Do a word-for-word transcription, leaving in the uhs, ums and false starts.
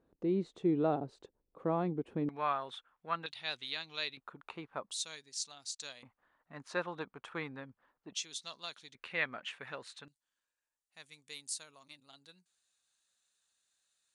These two last, crying between whiles, wondered how the young lady could keep up so this last day, and settled it between them that she was not likely to care much for Helston, having been so long in London.